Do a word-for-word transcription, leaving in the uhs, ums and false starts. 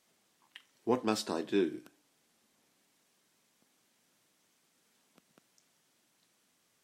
What must I do?